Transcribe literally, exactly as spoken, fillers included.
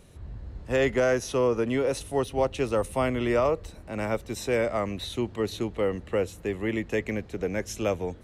Hey guys, so the new S-Force watches are finally out, and I have to say I'm super, super impressed. They've really taken it to the next level.